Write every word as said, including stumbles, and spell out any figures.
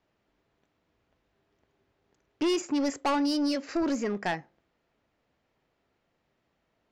песни в исполнении фурзенко